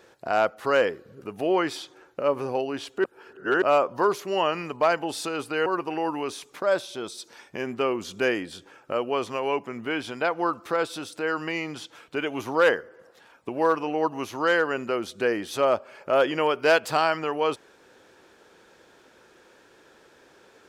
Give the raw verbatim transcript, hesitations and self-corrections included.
I pray. The voice of the Holy Spirit. Uh, verse one, the Bible says there, the word of the Lord was precious in those days. Uh, was no open vision. That word precious there means that it was rare. The word of the Lord was rare in those days. Uh, uh, you know, at that time there was